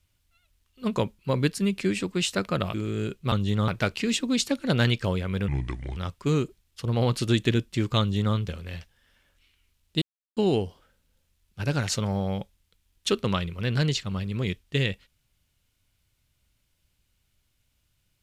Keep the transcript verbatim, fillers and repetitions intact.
なんか、まあ別に休職したからいう感じな、また休職したから何かをやめるのでもなく、そのまま続いてるっていう感じなんだよね。で、一方、まあ、だからその、ちょっと前にもね、何日か前にも言って、